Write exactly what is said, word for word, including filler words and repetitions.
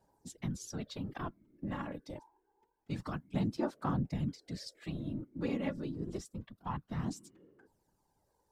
and switching up narrative. We've got plenty of content to stream wherever you're listening to podcasts.